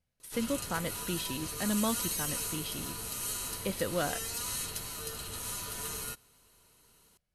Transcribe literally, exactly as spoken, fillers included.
single planet species and a multi-planet species, if it works.